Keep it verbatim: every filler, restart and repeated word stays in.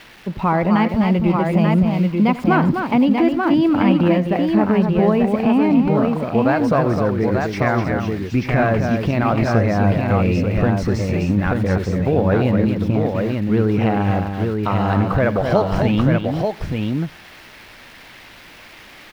the part, and I plan to do the same next month. Any good theme ideas that covers boys and girls? Well, that's always our biggest challenge, because you can't obviously have a princess theme, not fair for the boy, and you can't really have an Incredible Hulk theme.